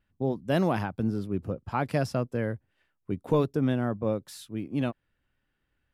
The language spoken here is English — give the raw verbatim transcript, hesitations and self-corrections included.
Well, then what happens is we put podcasts out there. We quote them in our books. We, you know,